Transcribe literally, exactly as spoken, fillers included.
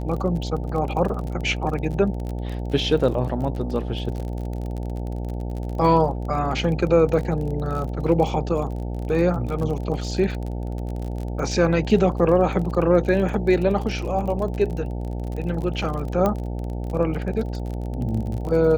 مطلقا بسبب الجو الحر. انا مبحبش الحر جدا. في الشتاء الأهرامات تتزار في الشتاء. اه عشان كده ده كان آه، تجربة خاطئة ليا اللي انا زرتها في الصيف. بس يعني اكيد هكررها، احب اكررها تاني، واحب ان انا اخش الاهرامات جدا لان ما كنتش عملتها المرة اللي فاتت.